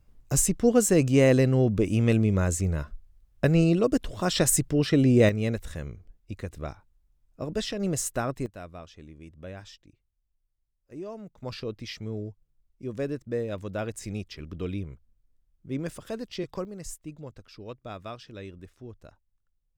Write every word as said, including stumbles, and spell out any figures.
הסיפור הזה הגיע אלינו באימייל ממאזינה. אני לא בטוחה שהסיפור שלי יעניין אתכם, היא כתבה. הרבה שנים הסתרתי את העבר שלי והתביישתי. היום, כמו שעוד תשמעו, היא עובדת בעבודה רצינית של גדולים, והיא מפחדת שכל מיני סטיגמות הקשורות בעבר שלה ירדפו אותה.